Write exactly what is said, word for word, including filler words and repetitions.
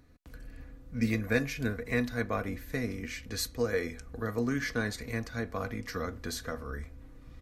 The invention of antibody phage display revolutionized antibody drug discovery.